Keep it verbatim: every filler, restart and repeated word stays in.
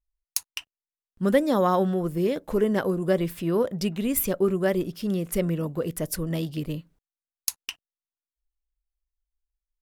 Muthenya wa umuthi kuri na urugari biu, digrii cia urugari ikinyite mirongo itatu na igiri.